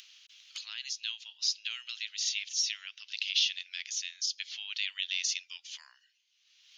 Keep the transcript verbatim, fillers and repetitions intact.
Plinius novels normally received serial publication in magazines before their release in book form.